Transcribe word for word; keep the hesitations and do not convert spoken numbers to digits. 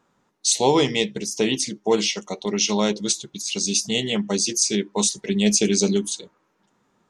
Слово имеет представитель Польши, который желает выступить с разъяснением позиции после принятия резолюции.